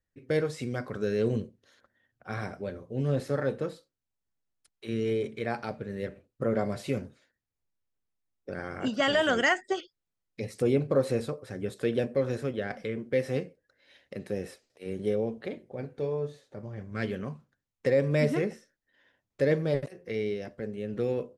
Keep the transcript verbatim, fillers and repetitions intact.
pero sí me acordé de uno. Ajá, bueno, uno de esos retos eh, era aprender programación. ¿Y Ya, ya lo pues ahí lograste? estoy en proceso, o sea, yo estoy ya en proceso, ya empecé. Entonces, eh, llevo, ¿qué? ¿Cuántos? Estamos en mayo, ¿no? Tres Ujú. meses, tres meses eh, aprendiendo